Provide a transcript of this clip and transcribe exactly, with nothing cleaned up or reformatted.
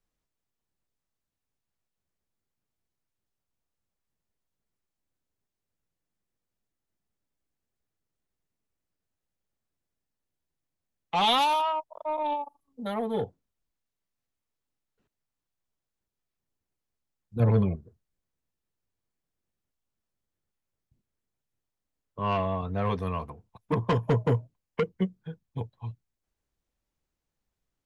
ああ、なるほど。なるほど。ああ、なるほど、なるほど。